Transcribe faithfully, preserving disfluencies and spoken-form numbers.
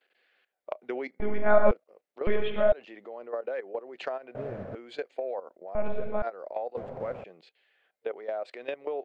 Uh, do we do we have a really good strategy to go into our day? What are we trying to do? Who's it for? Why does it matter? All those questions that we ask, and then we'll